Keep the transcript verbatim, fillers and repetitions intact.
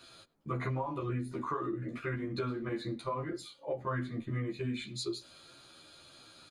The commander leads the crew, including designating targets, operating communication systems,